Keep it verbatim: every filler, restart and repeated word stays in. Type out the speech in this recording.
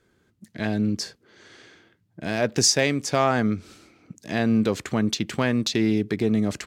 And at the same time, end of twenty twenty, beginning of